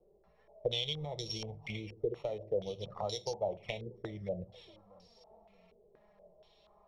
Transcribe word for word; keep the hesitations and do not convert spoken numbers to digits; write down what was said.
Canadian magazine Views criticized them with an article by Ken Friedman.